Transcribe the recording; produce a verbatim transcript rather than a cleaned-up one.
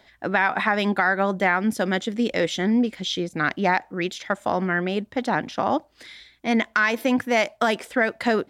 about having gargled down so much of the ocean because she's not yet reached her full mermaid potential. And I think that like throat coat